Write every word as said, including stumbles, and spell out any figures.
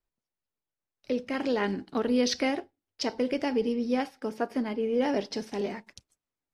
Elkarlan horri esker, txapelketa biribilaz gozatzen ari dira bertsozaleak.